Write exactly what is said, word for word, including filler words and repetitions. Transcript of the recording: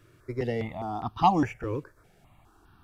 to get a, uh, a power stroke.